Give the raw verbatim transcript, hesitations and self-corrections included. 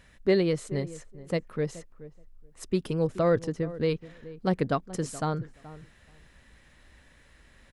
"Biliousness," said Chris, speaking authoritatively, like a doctor's son.